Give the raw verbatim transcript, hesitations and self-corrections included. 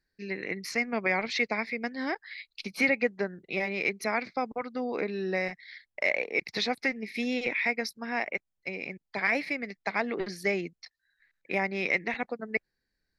اللي الإنسان ما بيعرفش يتعافي منها كتيرة جدا. يعني انت عارفة برضو ال- آه، اكتشفت ان في حاجة اسمها الت- آه، التعافي من التعلق الزايد. يعني ان احنا كنا